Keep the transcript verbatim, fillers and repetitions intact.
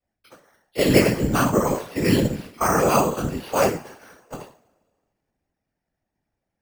A limited number of civilians are allowed on this flight.